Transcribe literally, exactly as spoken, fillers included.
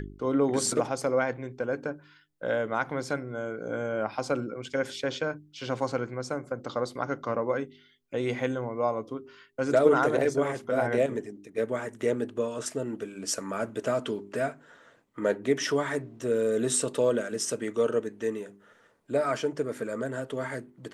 تقول له بص ده بالظبط. حصل واحد اتنين تلاتة. آه، معاك مثلا آه، حصل مشكلة في الشاشة، الشاشة فصلت مثلا، فانت خلاص معاك الكهربائي هيجي يحل الموضوع على طول. لازم لا تكون وانت عامل جايب حسابها في واحد كل بقى الحاجات دي. جامد، انت جايب واحد جامد بقى اصلا بالسماعات بتاعته وبتاع. ما تجيبش واحد آه، لسه طالع لسه بيجرب الدنيا. لا عشان تبقى في الامان هات واحد